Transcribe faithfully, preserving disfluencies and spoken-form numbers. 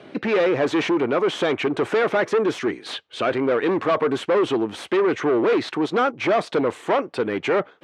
E P A has issued another sanction to Fairfax Industries, citing their improper disposal of spiritual waste was not just an affront to nature,